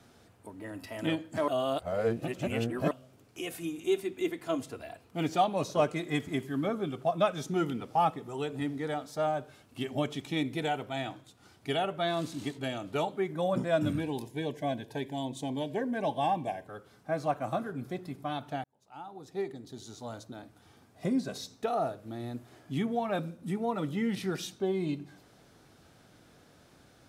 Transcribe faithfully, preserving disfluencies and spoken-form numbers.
or Garantano. Yeah. Uh, if he if it, if it comes to that. And it's almost like if if you're moving the not just moving the pocket, but letting him get outside, get what you can, get out of bounds. Get out of bounds and get down. Don't be going down the middle of the field trying to take on someone. Their middle linebacker has like one hundred fifty-five tackles. Iowa's Higgins is his last name. He's a stud, man. You want to you want to use your speed